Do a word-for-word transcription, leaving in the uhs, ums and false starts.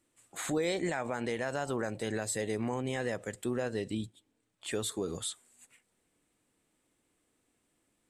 Fue la abanderada durante la ceremonia de apertura de dichos Juegos.